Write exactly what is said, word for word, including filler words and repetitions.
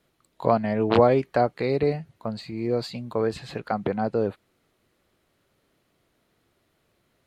Con el Waitakere consiguió cinco veces el campeonato de fútbol.